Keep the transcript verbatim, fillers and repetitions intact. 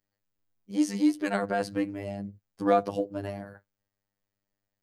He's he's been our best big man throughout the Holtmann era.